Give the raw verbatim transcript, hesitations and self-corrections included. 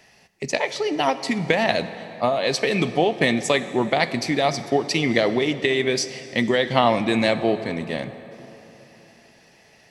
It's actually not too bad. Uh, especially in the bullpen, it's like we're back in two thousand fourteen. We got Wade Davis and Greg Holland in that bullpen again.